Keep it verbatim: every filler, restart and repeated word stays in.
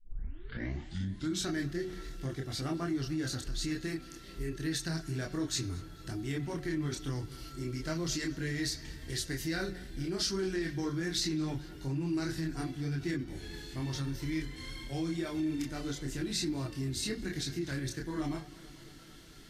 Intensamente, porque pasarán varios días hasta siete entre esta y la próxima. También porque nuestro invitado siempre es especial y no suele volver sino con un margen amplio de tiempo. Vamos a recibir hoy a un invitado especialísimo, a quien siempre que se cita en este programa